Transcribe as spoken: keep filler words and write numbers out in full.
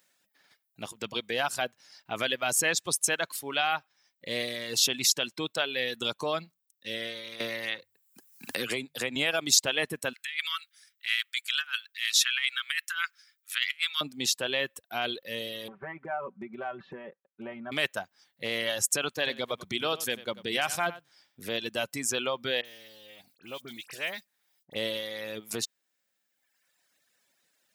אנחנו מדברים ביחד, אבל למעשה יש פה סצנה כפולה של השתלטות על דרקון, רניירה משתלטת על דיימון בגלל שליינה מתה, ואימונד משתלט על וייגר בגלל שליינה מתה. הסצנות האלה גם מקבילות והם גם ביחד, ולדעתי זה לא, ב... לא במקרה, ו...